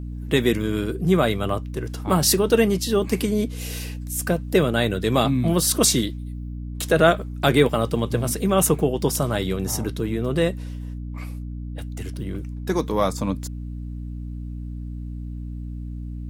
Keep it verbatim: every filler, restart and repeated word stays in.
レベルには今なってると。はい、まあ仕事で日常的に使ってはないので、まあもう少し来たら上げようかなと思ってます。今はそこを落とさないようにするというので、やってるという。ってことは、その、